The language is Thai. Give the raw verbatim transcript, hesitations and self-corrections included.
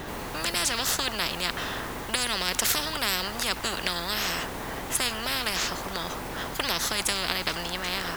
ไม่แน่ใจว่าคืนไหนเนี่ยเดินออกมาจะเข้าห้องน้ำเหยียบอึน้องอะค่ะเซ็งมากเลยค่ะคุณหมอคุณหมอเคยเจออะไรแบบนี้ไหมอะคะ